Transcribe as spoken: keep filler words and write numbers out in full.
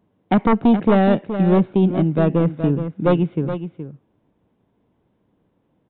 Atopiclair, uracil, and Vagisil.